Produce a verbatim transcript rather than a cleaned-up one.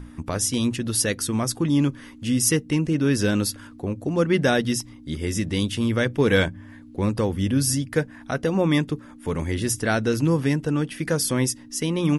um paciente do sexo masculino de setenta e dois anos com comorbidades e residente em Ivaiporã. Quanto ao vírus Zika, até o momento foram registradas noventa notificações sem nenhum